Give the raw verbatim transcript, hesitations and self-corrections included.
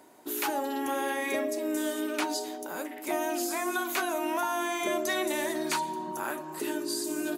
Fill my emptiness. I can't seem to fill my emptiness. I can't seem to